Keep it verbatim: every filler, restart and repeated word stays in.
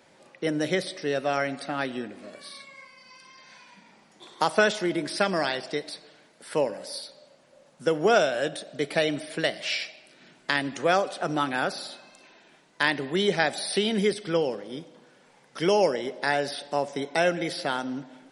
in the history of our entire universe. Our first reading summarized it for us. The Word became flesh and dwelt among us, and we have seen his glory, glory as of the only Son